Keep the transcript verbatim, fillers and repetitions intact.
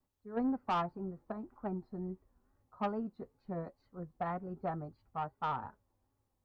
During the fighting, the Saint Quentin Collegiate Church was badly damaged by fire.